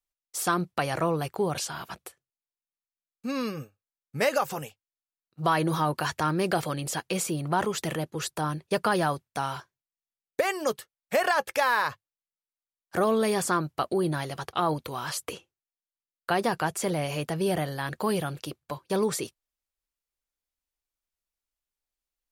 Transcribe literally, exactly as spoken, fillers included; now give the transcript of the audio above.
Samppa ja Rolle kuorsaavat. Hmm, megafoni. Vainu haukahtaa megafoninsa esiin varusterepustaan ja kajauttaa. Pennut, herätkää! Rolle ja Samppa uinailevat autuaasti. Kaja katselee heitä vierellään Koirankippo ja Lusikka.